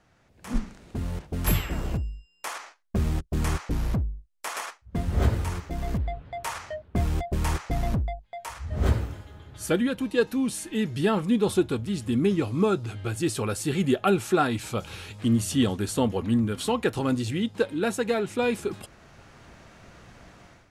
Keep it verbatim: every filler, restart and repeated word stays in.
Salut à toutes et à tous et bienvenue dans ce top dix des meilleurs mods basés sur la série des Half-Life. Initiée en décembre mille neuf cent quatre-vingt-dix-huit, la saga Half-Life